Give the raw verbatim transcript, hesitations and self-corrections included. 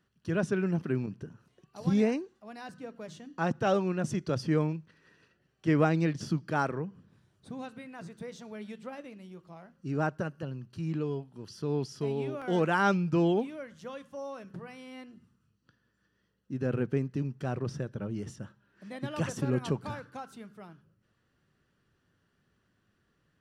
Quiero hacerle una pregunta. ¿Quién ha estado en una situación que va en el, su carro y va tan tranquilo, gozoso, are, orando y de repente un carro se atraviesa y casi lo choca?